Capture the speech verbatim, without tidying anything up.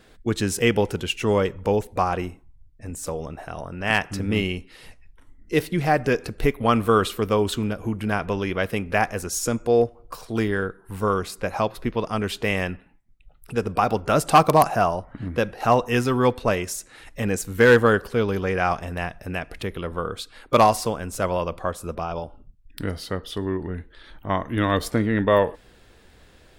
which is able to destroy both body and soul in hell. And that, to mm-hmm. me, if you had to, to pick one verse for those who who do not believe, I think that is a simple, clear verse that helps people to understand that the Bible does talk about hell, mm-hmm. that hell is a real place, and it's very, very clearly laid out in that in that particular verse, but also in several other parts of the Bible. Yes, absolutely. Uh, you know, I was thinking about